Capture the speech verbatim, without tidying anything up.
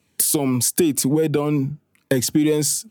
some states where don't experience